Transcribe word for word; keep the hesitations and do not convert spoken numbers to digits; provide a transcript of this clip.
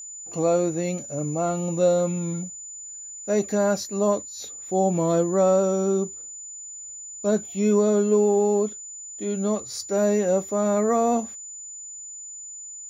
clothing among them. They cast lots for my robe. But you, O Lord, do not stay afar off.